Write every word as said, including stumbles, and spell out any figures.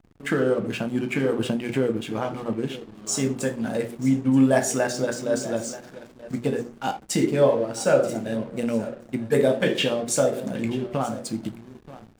Try rubbish and you do try rubbish and you try rubbish, you handle rubbish. Same thing now, if we do less, less, less, less, less, we can uh, take care of ourselves and then, you know, the bigger picture of self and the whole planet, we can